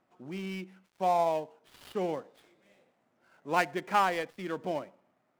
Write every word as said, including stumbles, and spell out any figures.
We fall short. Like Dekai at Cedar Point.